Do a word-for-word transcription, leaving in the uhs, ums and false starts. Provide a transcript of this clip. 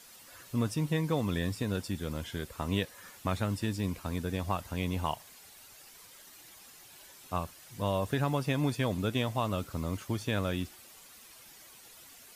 那么今天跟我们连线的记者呢是唐烨，马上接进唐烨的电话。唐烨你好。啊，呃，非常抱歉，目前我们的电话呢可能出现了一